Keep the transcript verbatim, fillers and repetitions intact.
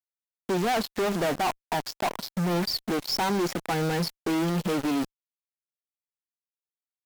Results drove the bulk of stocks moves, with some disappointments weighing heavily.